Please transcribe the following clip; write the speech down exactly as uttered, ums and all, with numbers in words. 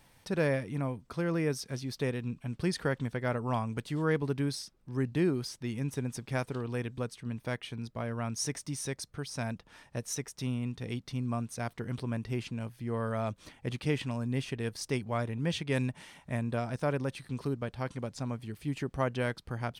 today, you know, clearly as as you stated, and, and please correct me if I got it wrong, but you were able to do, reduce the incidence of catheter-related bloodstream infections by around sixty-six percent at sixteen to eighteen months after implementation of your uh, educational initiative statewide in Michigan. And uh, I thought I'd let you conclude by talking about some of your future projects, perhaps